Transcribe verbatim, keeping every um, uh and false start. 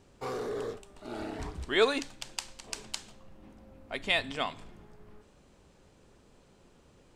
Really? I can't jump.